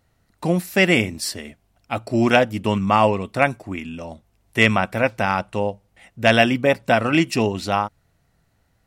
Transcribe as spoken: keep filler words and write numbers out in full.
Conferenze a cura di Don Mauro Tranquillo, tema trattato dalla libertà religiosa